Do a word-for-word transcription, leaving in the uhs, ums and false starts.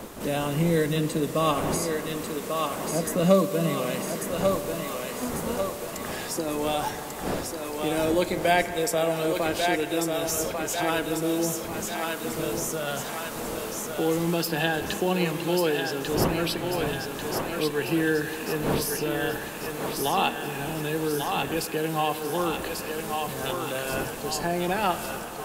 down here and into the box. Here and into the box. That's the hope, anyway. That's the hope, anyway. That's the hope. Anyway. So, uh, so uh, you know, looking back at this, I don't know if I should have done this this hive removal because uh, boy, we must have had twenty employees of this nursing home over here in this uh, lot, you know, and they were, I guess, getting off work and uh, just hanging out.